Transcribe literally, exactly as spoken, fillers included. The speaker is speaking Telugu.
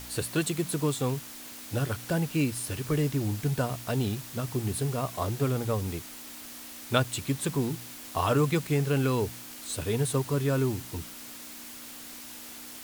శస్త్రచికిత్స కోసం నా రక్తానికి సరిపడేది ఉంటుందా అని నాకు నిజంగా ఆందోళనగా ఉంది. నా చికిత్సకు ఆరోగ్య కేంద్రంలో సరైన సౌకర్యాలు ఉం